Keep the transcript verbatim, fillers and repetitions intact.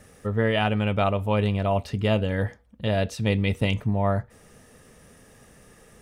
were very adamant about avoiding it altogether. Yeah, it's made me think more.